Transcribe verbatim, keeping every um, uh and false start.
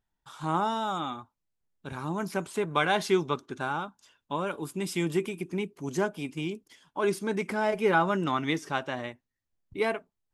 हाँ, रावण सबसे बड़ा शिव भक्त था और उसने शिव जी की कितनी पूजा की थी। और इसमें दिखा है कि रावण नॉनवेज खाता है यार।